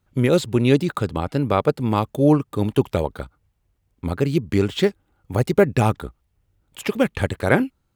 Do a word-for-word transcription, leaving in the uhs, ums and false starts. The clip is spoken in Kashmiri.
مےٚ ٲس بنیٲدی خدماتن باپت معقول قۭمتُك توقع، مگر یہ بل چھےٚ وتہِ پیٹھ ڈاكہٕ ۔ ژٕ چھُكھہٕ مےٚ ٹھٹھٕہ کران؟